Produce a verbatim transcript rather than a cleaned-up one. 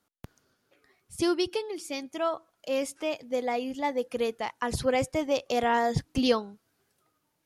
Se ubica en el centro-este de la isla de Creta, al sureste de Heraclión.